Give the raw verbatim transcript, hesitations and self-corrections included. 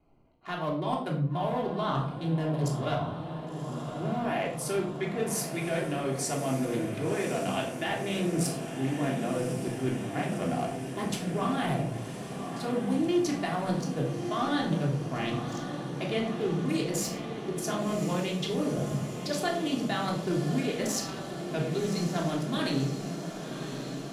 have a lot of moral luck in them as well. Right, so because we don't know if someone will enjoy it or not, that means we won't know if it's a good prank or not. That's right. So we need to balance the fun of pranks against the risk that someone won't enjoy them. Just like we need to balance the risk of losing someone's money